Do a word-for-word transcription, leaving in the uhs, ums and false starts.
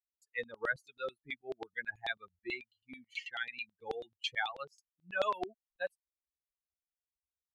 and the rest of those people were going to have a big, huge, shiny gold chalice? No, that's